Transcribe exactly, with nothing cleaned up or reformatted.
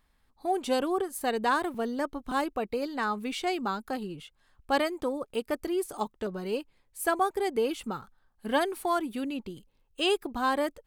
હું જરૂર સરદાર વલ્લભભાઈ પટેલના વિષયમાં કહીશ, પરંતુ એકત્રીસ ઓક્ટોબરે સમગ્ર દેશમાં રન ફોર યુનિટી, એક ભારત